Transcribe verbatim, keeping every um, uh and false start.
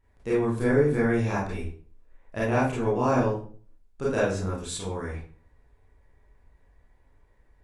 They were very, very happy, and after a while, but that is another story.